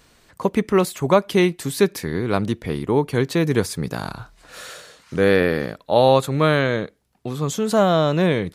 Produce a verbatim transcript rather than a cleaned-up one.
커피 플러스 조각 케이크 두 세트 람디페이로 결제해드렸습니다. 네, 어, 정말 우선 순산을